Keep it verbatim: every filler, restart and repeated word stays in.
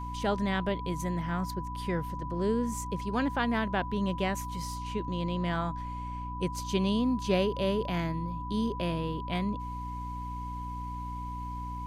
Sheldon Abbott is in the house with Cure for the Blues. If you want to find out about being a guest, just shoot me an email. It's Janine, J A N E A N